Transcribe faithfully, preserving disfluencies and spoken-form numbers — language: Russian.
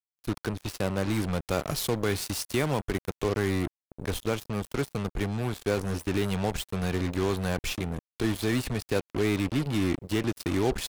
конфессионализм – это особая система, при которой государственное устройство напрямую связано с делением общества на религиозные общины. То есть в зависимости от твоей религии делится и общество